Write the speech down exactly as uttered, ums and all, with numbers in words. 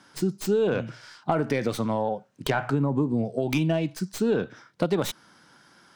つつ、うん、ある程度その逆の部分を補いつつ、例えば